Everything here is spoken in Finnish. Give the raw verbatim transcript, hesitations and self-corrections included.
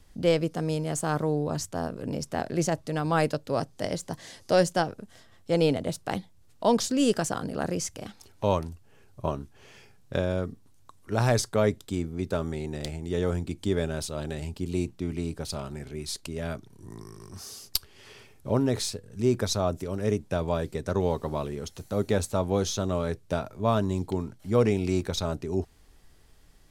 D-vitamiinia saa ruuasta, niistä lisättynä maitotuotteista, toista ja niin edespäin. Onko liikasaannilla riskejä? On, on. Lähes kaikkiin vitamiineihin ja joihinkin kivennäisaineihinkin liittyy liikasaannin riski. Ja onneksi liikasaanti on erittäin vaikeaa ruokavaliosta. Että oikeastaan voisi sanoa, että vaan niin kuin jodin liikasaanti uhkaa